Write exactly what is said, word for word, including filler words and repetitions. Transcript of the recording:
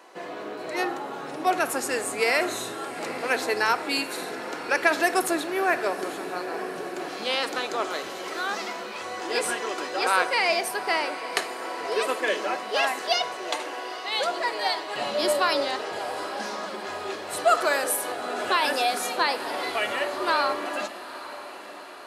Można coś sobie zjeść, można się napić. Dla każdego coś miłego, proszę pana. Nie jest najgorzej. No. Nie jest najgorzej, tak? Jest okej, okay, jest okej. Okay. Jest okej, okay, tak? Jest świetnie. Jest fajnie. Spoko jest. Fajnie jest, fajnie. Fajnie? No.